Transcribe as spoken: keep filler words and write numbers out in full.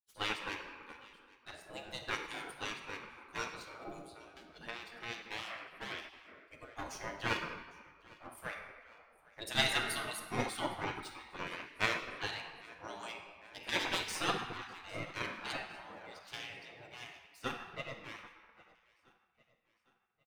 Slavery. That's LinkedIn dot com slavery. That was our website. But hey, it's free. You can post your job for free. And today's episode is also for opportunity. Letting growing. It could make some and that is changing again. So